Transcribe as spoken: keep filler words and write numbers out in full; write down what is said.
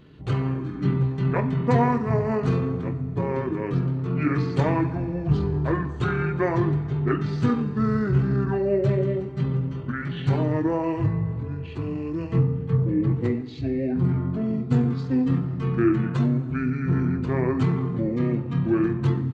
Cantarán, cantarán, y esa luz al final del sendero brillará, brillará como un sol, como un sol que ilumina el mundo entero.